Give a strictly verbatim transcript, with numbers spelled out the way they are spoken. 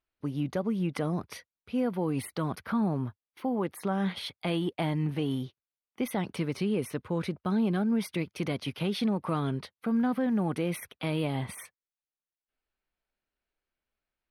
www.peervoice.com forward slash ANV. This activity is supported by an unrestricted educational grant from Novo Nordisk A S.